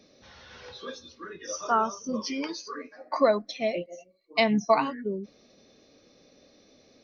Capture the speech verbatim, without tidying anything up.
Sausages, croquettes, and broccoli.